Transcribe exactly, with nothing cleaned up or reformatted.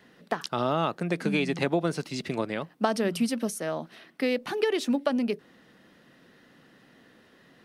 아, 근데 그게 음. 이제 대법원에서 뒤집힌 거네요? 맞아요. 뒤집혔어요. 그 판결이 주목받는 게